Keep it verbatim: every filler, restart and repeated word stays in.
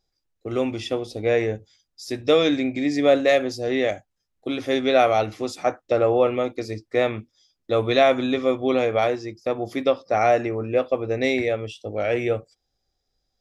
كلهم بيشربوا سجاير. بس الدوري الانجليزي بقى اللعب سريع، كل فريق بيلعب على الفوز حتى لو هو المركز الكام. لو بيلعب الليفربول هيبقى عايز يكسبه، في ضغط عالي واللياقة بدنية مش طبيعية.